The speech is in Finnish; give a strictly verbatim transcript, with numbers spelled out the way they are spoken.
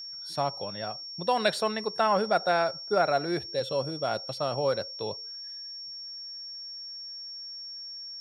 sakon. Ja, mutta onneksi on, niin kuin, tämä on hyvä, tämä pyöräilyyhteisö on hyvä, että mä saan hoidettua